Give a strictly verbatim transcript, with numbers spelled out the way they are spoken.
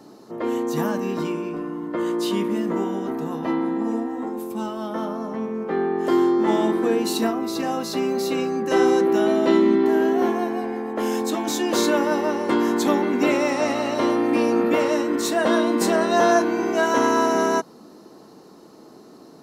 假的意欺骗我都无妨，我会小小心心的等待，从施舍从怜悯变成真爱。